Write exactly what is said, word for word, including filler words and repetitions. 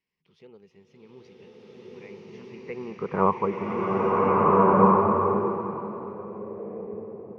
institución donde se enseña música. Por ahí, yo soy técnico, trabajo ahí con...